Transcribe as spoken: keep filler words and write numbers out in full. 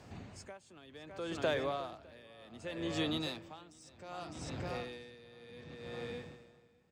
スカッシュのイベント自体は、えー、にせんにじゅうにねんファンスカ、えー